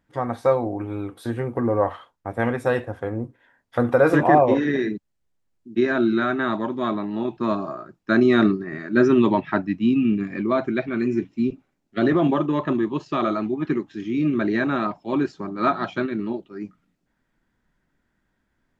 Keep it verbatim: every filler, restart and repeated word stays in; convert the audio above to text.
مع نفسها والاكسجين كله راح، هتعمل ايه ساعتها؟ فاهمني؟ فانت لازم تفتكر اه. ايه؟ جه قال لنا برضو على النقطة التانية إن لازم نبقى محددين الوقت اللي احنا ننزل فيه. غالبا برضو هو كان بيبص على الأنبوبة الأكسجين مليانة خالص ولا لأ عشان النقطة دي.